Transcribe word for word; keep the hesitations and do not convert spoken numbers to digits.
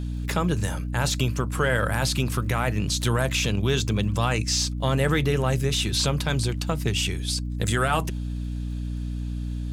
Come to them asking for prayer, asking for guidance, direction, wisdom, advice on everyday life issues. Sometimes they're tough issues. If you're out there